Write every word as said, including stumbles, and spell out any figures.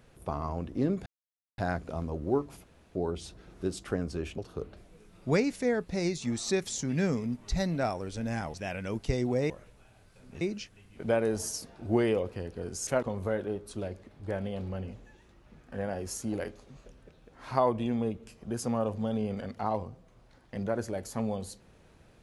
profound impact on the workforce that's transitional to it. Wayfair pays Yusuf Sunun ten dollars an hour. Is that an okay wage? That is way okay, because I try to convert it to like Ghanaian money. And then I see like, how do you make this amount of money in an hour? And that is like someone's